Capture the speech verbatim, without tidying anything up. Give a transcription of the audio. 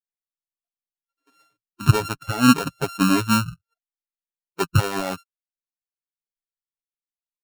It was a kind of fascination that power us.